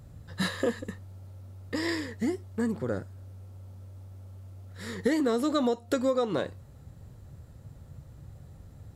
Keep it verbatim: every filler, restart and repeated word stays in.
え、何これ。え、謎が全く分かんない。